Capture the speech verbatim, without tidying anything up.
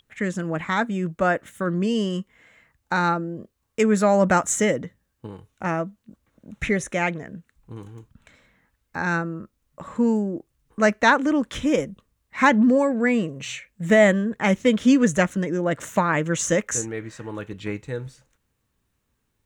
characters and what have you. But for me, um, it was all about Sid, mm. uh, Pierce Gagnon, mm-hmm. um, who, like, that little kid had more range than, I think he was definitely like five or six. And maybe someone like a J. Timms?